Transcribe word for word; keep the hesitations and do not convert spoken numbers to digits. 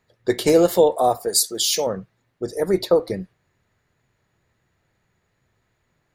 The caliphal office was shorn with every token.